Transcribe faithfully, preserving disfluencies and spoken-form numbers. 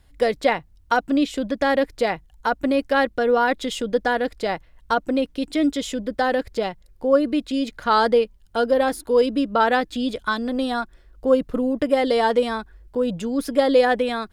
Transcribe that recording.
करचै, अपनी शुद्धता रखचै, अपने घर परोआर च शुद्धता रखचै, अपने किचन च शुद्धता रखचै, कोई बी चीज खा दे अगर अस कोई बी बाह्‌रा चीज आह्‌नने आं, कोई फ्रूट गै लेआ दे आं, कोई जूस गै लेआ दे आं।